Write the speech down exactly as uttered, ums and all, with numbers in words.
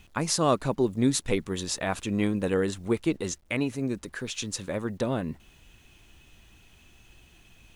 I saw a couple of newspapers this afternoon that are as wicked as anything that the Christians have ever done.